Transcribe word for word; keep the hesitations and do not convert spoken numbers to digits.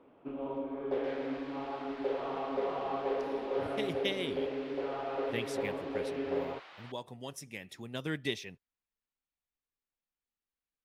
Hey, hey! Thanks again for pressing play, and welcome once again to another edition